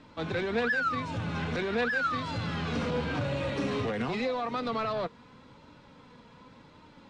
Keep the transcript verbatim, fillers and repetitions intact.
Entre Lionel Messi, entre Lionel Messi bueno. y Diego Armando Maradona.